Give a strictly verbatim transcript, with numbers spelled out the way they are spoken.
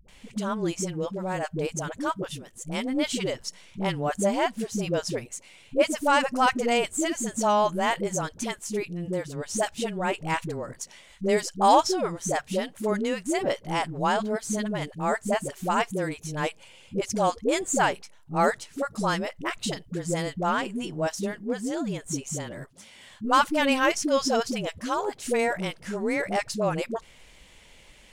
Tom Leeson will provide updates on accomplishments and initiatives and what's ahead for Stevo Springs. It's at five o'clock today at Citizens Hall. That is on tenth street, and there's a reception right afterwards. There's also a reception for a new exhibit at Wild Horse Cinema and Arts. That's at five thirty tonight. It's called Insight, Art for Climate Action, presented by the Western Resiliency Center. Moffat County High School is hosting a college fair and career expo in April.